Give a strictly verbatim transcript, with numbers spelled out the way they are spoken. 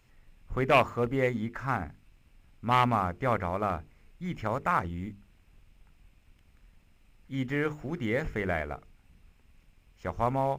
回到河边一看，妈妈钓着了一条大鱼。一只蝴蝶飞来了，小花猫